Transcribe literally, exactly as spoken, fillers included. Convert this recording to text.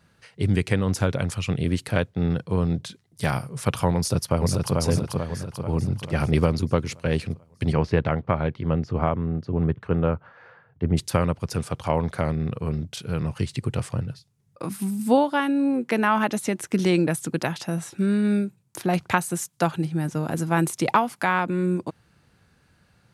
eben wir kennen uns halt einfach schon Ewigkeiten und ja, vertrauen uns da zweihundert Prozent. Und ja, nee, war ein super Gespräch und bin ich auch sehr dankbar, halt jemanden zu haben, so einen Mitgründer, dem ich zweihundert Prozent vertrauen kann und äh, noch richtig guter Freund ist. Woran genau hat es jetzt gelegen, dass du gedacht hast, hm, vielleicht passt es doch nicht mehr so? Also waren es die Aufgaben?